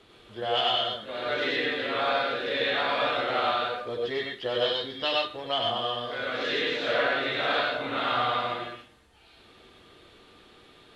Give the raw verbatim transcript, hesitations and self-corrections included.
क्वचिच्चरति तत्पुनः